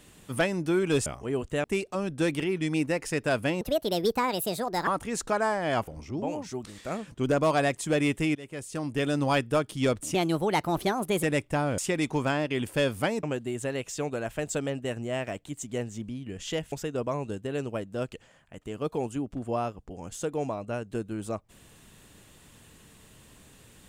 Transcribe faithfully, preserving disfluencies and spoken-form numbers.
vingt-deux le Oui, au terme. un degré, l'humidex est à vingt-huit. Il est huit heures et c'est jour de rentrée scolaire. Bonjour. Bonjour, Gaëtan. Tout d'abord, à l'actualité, les questions de Dylan White Dog qui obtient à nouveau la confiance des électeurs. Ciel est couvert, il fait vingt. Des élections de la fin de semaine dernière à Kitigan-Zibi, le chef conseil de bande Dylan White Dog a été reconduit au pouvoir pour un second mandat de deux ans.